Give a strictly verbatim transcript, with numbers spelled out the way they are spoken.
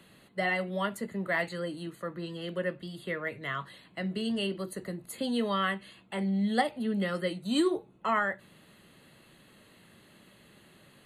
that I want to congratulate you for being able to be here right now and being able to continue on and let you know that you are